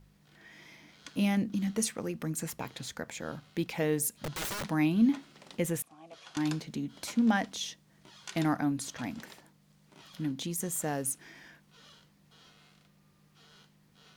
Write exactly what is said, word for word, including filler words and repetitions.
And, you know, this really brings us back to Scripture, because the brain is a sign of trying to do too much in our own strength. You know, Jesus says,